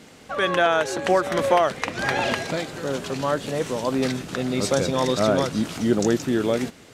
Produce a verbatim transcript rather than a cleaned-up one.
And uh, support from afar. Thanks for, for March and April. I'll be in, in East okay. Lansing all those two all right. months. You, you gonna wait for your luggage?